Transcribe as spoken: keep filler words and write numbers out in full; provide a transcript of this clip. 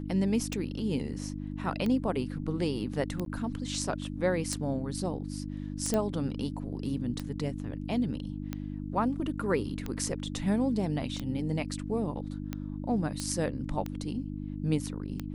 and the mystery is how anybody could believe that to accomplish such very small results, seldom equal even to the death of an enemy, one would agree to accept eternal damnation in the next world, almost certain poverty, misery,